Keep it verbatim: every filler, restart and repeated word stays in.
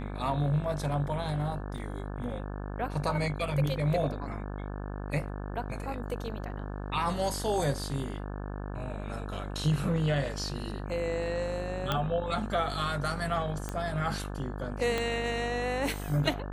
ああもうほんまチャランポラやなっていう、もう傍目から見てもえ楽観的みたいな。ああもうそうやし、うん、なんか気分嫌やし、へえ、あもうなんかあダメなおっさんやなっていう感じ。へえ。